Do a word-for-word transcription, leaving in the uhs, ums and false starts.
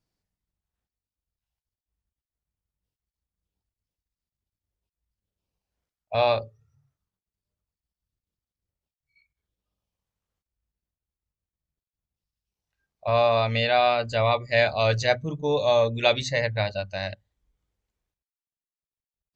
Uh, अ, मेरा जवाब है, अ, जयपुर को अ, गुलाबी शहर कहा जाता है।